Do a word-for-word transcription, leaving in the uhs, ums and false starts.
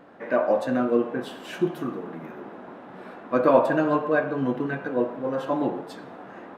একটা অচেনা গল্পের সূত্র ধরিয়ে দেবো। হয়তো অচেনা গল্প একদম নতুন একটা গল্প বলা সম্ভব হচ্ছে না,